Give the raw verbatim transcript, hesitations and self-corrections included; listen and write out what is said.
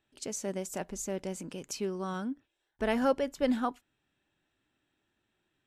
just so this episode doesn't get too long. But I hope it's been helpful.